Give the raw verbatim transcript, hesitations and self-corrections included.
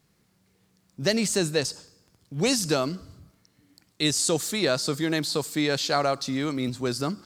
Then he says this, wisdom is Sophia. So if your name's Sophia, shout out to you. It means wisdom.